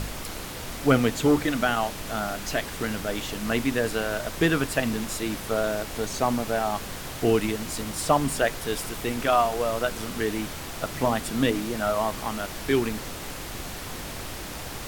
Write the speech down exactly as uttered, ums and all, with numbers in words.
when we're talking about uh, tech for innovation, maybe there's a, a bit of a tendency for, for some of our audience in some sectors to think, oh, well, that doesn't really apply to me. You know, I'm a building